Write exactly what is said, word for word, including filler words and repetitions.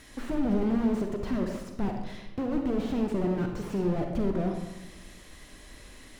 Some of them knows of the toast, but it would be a shame for them not to see you at table.